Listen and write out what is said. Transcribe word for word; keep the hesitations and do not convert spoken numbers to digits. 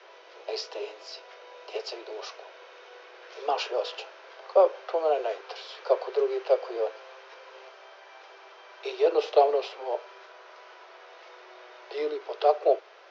egzistenciji, djeca idu u školu. Imaš li osjećaj? Kao, to mene ne interesuje. Kako drugi, tako i oni. I jednostavno smo bili po takvom